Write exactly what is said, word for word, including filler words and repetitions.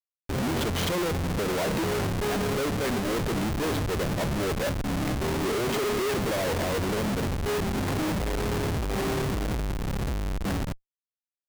use of solar for lighting and open water meters for the hot water. We also air dry our laundry.